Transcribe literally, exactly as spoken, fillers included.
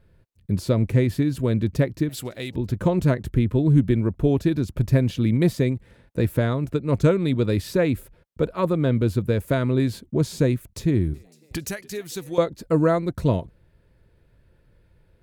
In some cases, when detectives were able to contact people who'd been reported as potentially missing, they found that not only were they safe, but other members of their families were safe too. Detectives have worked around the clock